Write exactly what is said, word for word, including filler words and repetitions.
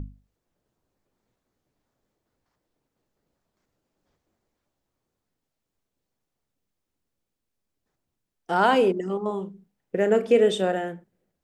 Ay, no, pero no quiero llorar.